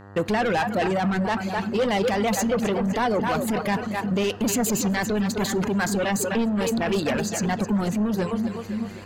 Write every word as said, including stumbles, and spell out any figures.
Pero claro, la actualidad manda y el alcalde ha sido preguntado acerca de ese asesinato en estas últimas horas en nuestra villa. El asesinato, como decimos, de